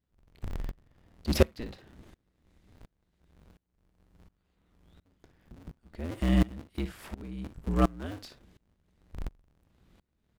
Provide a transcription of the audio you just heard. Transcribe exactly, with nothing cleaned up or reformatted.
Detected. Okay, and if we run that,